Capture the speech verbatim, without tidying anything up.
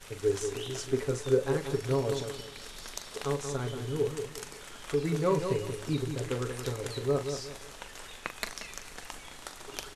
This is because of the act of knowledge outside the door, for we know things even that are external to us.